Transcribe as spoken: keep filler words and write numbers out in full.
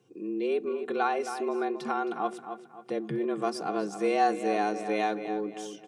Nebengleis momentan auf der Bühne, was aber sehr, sehr, sehr gut